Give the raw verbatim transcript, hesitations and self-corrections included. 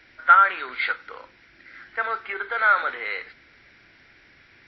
ताण येऊ शकतो. त्यामुळे कीर्तनामध्ये